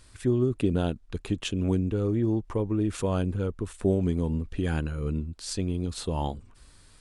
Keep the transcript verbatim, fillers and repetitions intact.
If you're looking at the kitchen window, you'll probably find her performing on the piano and singing a song.